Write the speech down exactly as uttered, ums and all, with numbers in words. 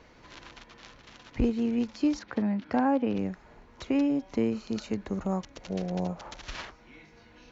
переведи с комментариев три тысячи дураков